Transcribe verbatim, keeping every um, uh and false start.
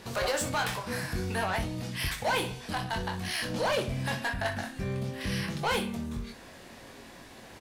Пойдешь в банку? Давай. Ой! Ой! Ой!